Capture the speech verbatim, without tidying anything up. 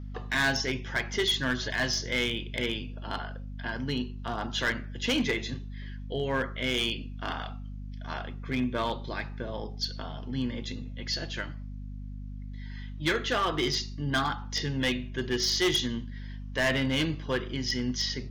as a practitioner, as a a, uh, a lean, uh, I'm sorry, a change agent, or a uh, uh, green belt, black belt, uh, lean agent, et cetera. Your job is not to make the decision that an input is insignificant.